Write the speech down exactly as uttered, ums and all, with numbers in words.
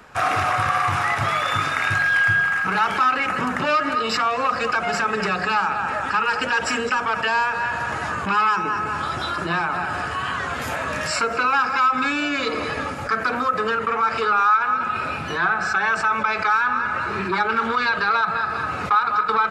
Berapa ribu pun insya Allah kita bisa menjaga karena kita cinta pada Malang. Ya. Setelah kami ketemu dengan perwakilan, ya, saya sampaikan yang nemui adalah Pak Ketua